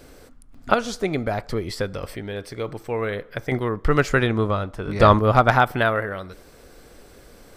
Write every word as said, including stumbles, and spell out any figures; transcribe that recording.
I was just thinking back to what you said, though, a few minutes ago before we, I think we're pretty much ready to move on to the yeah. Dom. We'll have a half an hour here on the